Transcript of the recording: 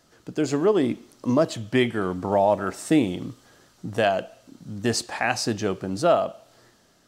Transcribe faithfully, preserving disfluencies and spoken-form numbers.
But there's a really much bigger, broader theme that this passage opens up,